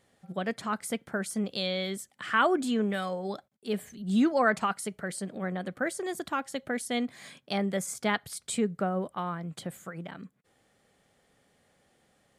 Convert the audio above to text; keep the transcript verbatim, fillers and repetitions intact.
what a toxic person is. How do you know if you are a toxic person or another person is a toxic person, and the steps to go on to freedom?